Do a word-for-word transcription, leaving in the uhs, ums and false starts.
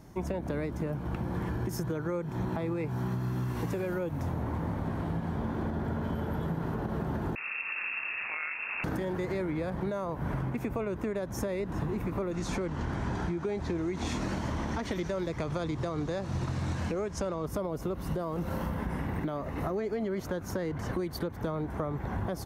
Center right here. This is the road, highway. It's a road. In the area now, if you follow through that side, if you follow this road, you're going to reach actually down like a valley down there. The road somehow somehow slopes down. Now when you reach that side where it slopes down from, that's